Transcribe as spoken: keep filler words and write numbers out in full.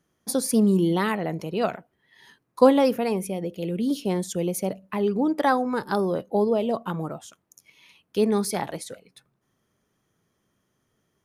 similar al anterior, con la diferencia de que el origen suele ser algún trauma o duelo amoroso que no se ha resuelto.